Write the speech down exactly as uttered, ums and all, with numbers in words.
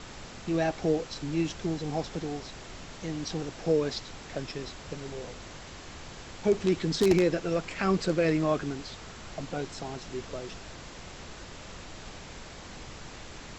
new airports, new schools and hospitals in some of the poorest countries in the world. Hopefully you can see here that there are countervailing arguments on both sides of the equation.